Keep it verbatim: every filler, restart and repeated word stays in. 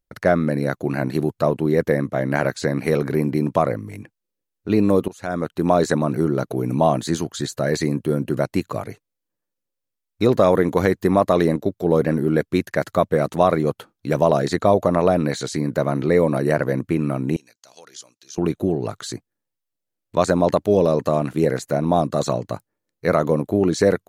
kämmeniä, kun hän hivuttautui eteenpäin nähdäkseen Helgrindin paremmin. Linnoitus hämötti maiseman yllä kuin maan sisuksista esiin työntyvä tikari. Ilta-aurinko heitti matalien kukkuloiden ylle pitkät kapeat varjot ja valaisi kaukana lännessä siintävän Leonajärven pinnan niin, että horisontti suli kullaksi. Vasemmalta puoleltaan, vierestään maan tasalta, Eragon kuuli serkku